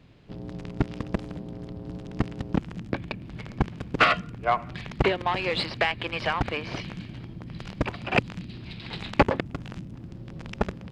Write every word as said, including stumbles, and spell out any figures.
Yeah. Bill Myers is back in his office.